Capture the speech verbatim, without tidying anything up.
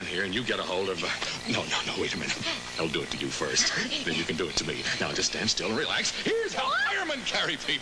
here and you get a hold of... Uh, no, no, no, wait a minute. I'll do it to you first. Then you can do it to me. Now just stand still and relax. Here's how firemen carry people.